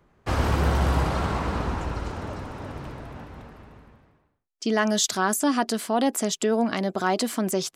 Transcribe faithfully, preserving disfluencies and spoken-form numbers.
Die lange Straße hatte vor der Zerstörung eine Breite von sechzig